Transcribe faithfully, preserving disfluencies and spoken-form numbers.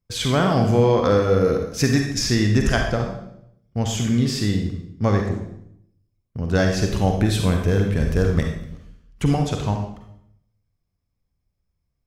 Souvent, on va... Euh, ces, ces détracteurs vont souligner ses mauvais coups. Ils vont dire, il s'est trompé sur un tel, puis un tel, mais tout le monde se trompe.